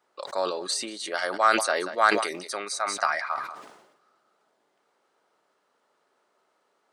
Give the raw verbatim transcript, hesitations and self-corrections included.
個老師住喺灣仔灣景中心大廈